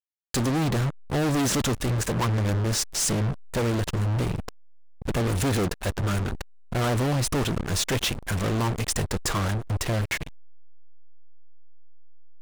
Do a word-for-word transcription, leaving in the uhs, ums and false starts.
To the reader, all these little things that one remembers seem very little indeed, but they were vivid at the moment, and I have always thought of them as stretching over a long extent of time and territory.